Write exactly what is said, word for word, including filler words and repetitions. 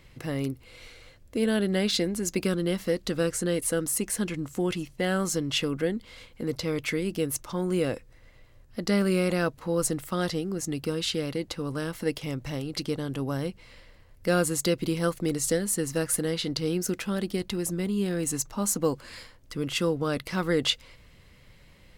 pain. The United Nations has begun an effort to vaccinate some six hundred forty thousand children in the territory against polio. A daily eight-hour pause in fighting was negotiated to allow for the campaign to get underway. Gaza's Deputy Health Minister says vaccination teams will try to get to as many areas as possible to ensure wide coverage.